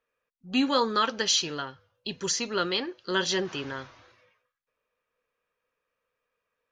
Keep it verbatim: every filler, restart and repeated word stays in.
Viu al nord de Xile i, possiblement, l'Argentina.